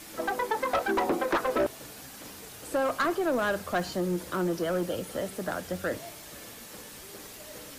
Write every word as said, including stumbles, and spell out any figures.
So I get a lot of questions on a daily basis about different